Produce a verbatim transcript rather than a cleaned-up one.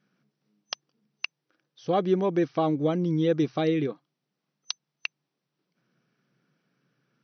Swabi mo be fangguan ningie be failio.